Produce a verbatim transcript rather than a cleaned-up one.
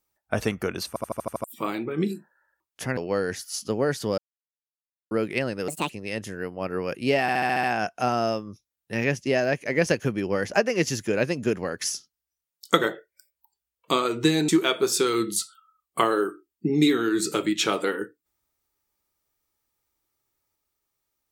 I think good is fine by me. Trying to the worst. The worst was Rogue Alien that was attacking the engine room. Wonder what? Yeah. Um. I guess. Yeah. That, I guess that could be worse. I think it's just good. I think good works. Okay. Uh, then two episodes are mirrors of each other.